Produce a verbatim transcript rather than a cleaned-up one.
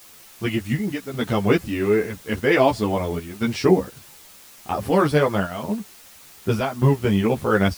Like, if you can get them to come with you, if, if they also want to leave, then sure. Uh, Florida State on their own, does that move the needle for an S